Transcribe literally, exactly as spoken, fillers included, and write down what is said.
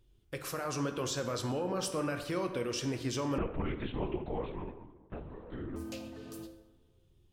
Εκφράζουμε τον σεβασμό μας στον αρχαιότερο συνεχιζόμενο πολιτισμό του κόσμου.